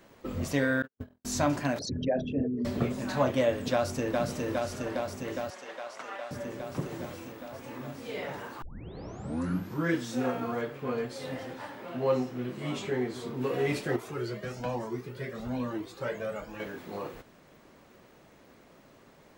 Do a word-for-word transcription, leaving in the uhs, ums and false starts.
Is there some kind of suggestion until I get it adjusted, adjusted, adjusted, adjusted, adjusted, adjusted, adjusted, adjusted, adjusted, yeah. Bridge is not in the right place. One, the E string is, the E string foot is a bit lower. We can take a ruler and just tighten that up later if you want.